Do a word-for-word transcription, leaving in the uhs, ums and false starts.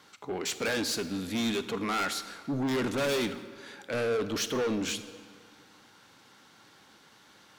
com a esperança de vir a tornar-se o herdeiro uh, dos tronos